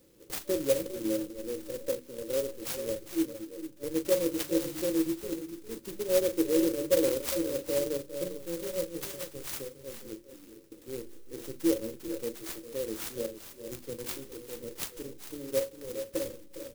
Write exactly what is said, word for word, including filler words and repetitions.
effettivamente